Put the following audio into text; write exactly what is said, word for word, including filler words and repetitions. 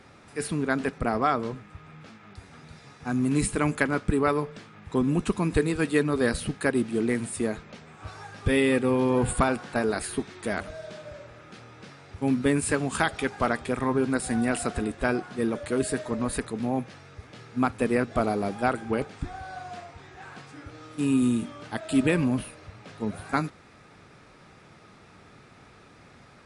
es un gran depravado. Administra un canal privado con mucho contenido lleno de azúcar y violencia, pero falta el azúcar. Convence a un hacker para que robe una señal satelital de lo que hoy se conoce como material para la dark web. Y aquí vemos constante